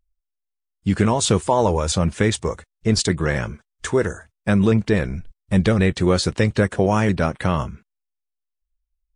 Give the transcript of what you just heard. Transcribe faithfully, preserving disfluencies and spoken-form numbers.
You can also follow us on Facebook, Instagram, Twitter, and LinkedIn, and donate to us at think tech hawaii dot com.